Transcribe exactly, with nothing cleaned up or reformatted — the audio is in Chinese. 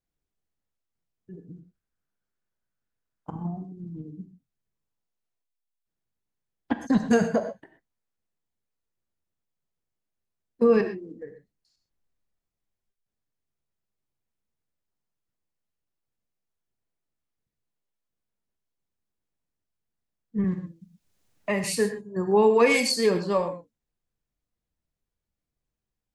嗯，哦，对对对，嗯，哎，是是，我我也是有这种。